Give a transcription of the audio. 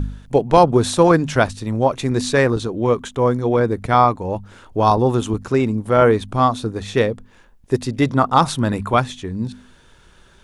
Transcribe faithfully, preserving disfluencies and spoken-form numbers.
But Bob was so interested in watching the sailors at work stowing away the cargo while others were cleaning various parts of the ship that he did not ask many questions.